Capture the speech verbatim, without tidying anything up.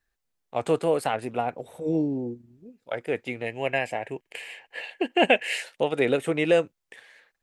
อ๋อโทษๆสามสิบล้านโอ้โฮขอให้เกิดจริงเลยงวดหน้าสาธุปกติเริ่มช่วงนี้เริ่ม